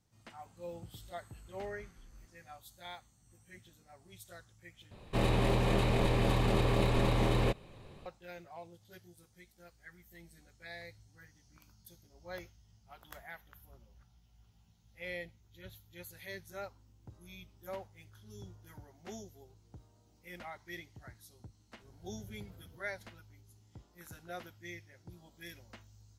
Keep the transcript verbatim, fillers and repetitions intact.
I'll go start the dooring, and then I'll stop the pictures and I'll restart the picture. All done, all the clippings are picked up, everything's in the bag, ready to be taken away. I'll do an after photo. And just, just a heads up, we don't include the removal in our bidding price. So removing the grass clippings is another bid that we will bid on.